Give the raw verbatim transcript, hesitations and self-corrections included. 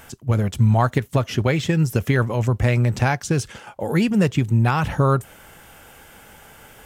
whether it's market fluctuations, the fear of overpaying in taxes, or even that you've not heard